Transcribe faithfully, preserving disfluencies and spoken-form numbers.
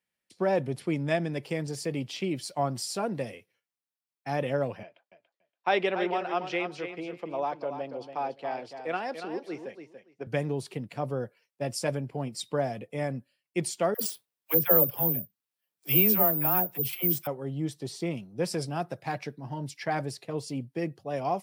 spread between them and the Kansas City Chiefs on Sunday at Arrowhead. Hi again, everyone. Hi again, everyone. I'm James, James Rapien from the Locked On Bengals, Bengals podcast, podcast, and I absolutely, and I absolutely think, think the Bengals can cover that seven-point spread, and it starts with their opponent. These are not the Chiefs that we're used to seeing. This is not the Patrick Mahomes, Travis Kelce big playoff